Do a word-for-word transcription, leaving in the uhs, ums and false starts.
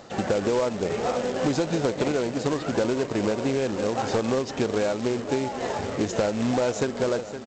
Hospital de Obando. Muy satisfactorio también que son hospitales de primer nivel, ¿no? Que son los que realmente están más cerca de la